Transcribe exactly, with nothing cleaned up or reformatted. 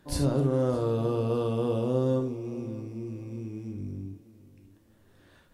ترام